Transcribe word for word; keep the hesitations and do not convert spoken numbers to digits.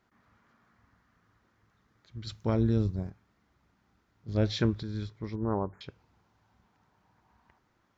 Ты бесполезная. Зачем ты здесь нужна вообще?